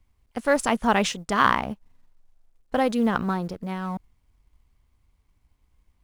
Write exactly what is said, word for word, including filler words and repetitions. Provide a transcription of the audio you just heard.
At first I thought I should die, but I do not mind it now.